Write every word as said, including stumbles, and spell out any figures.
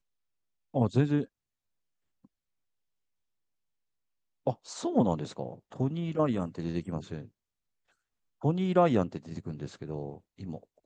あ、全然、あ、そうなんですか。トニー・ライアンって出てきますね。トニー・ライアンって出てくるんですけど、今、